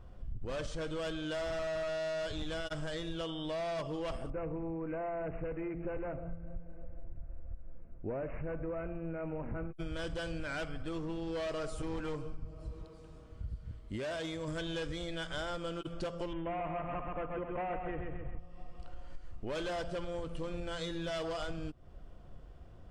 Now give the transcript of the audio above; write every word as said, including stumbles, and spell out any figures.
وأشهد أن لا إله إلا الله وحده لا شريك له وأشهد أن محمدًا عبده ورسوله يا أيها الذين آمنوا اتقوا الله حق تقاته ولا تموتن إلا وأنتم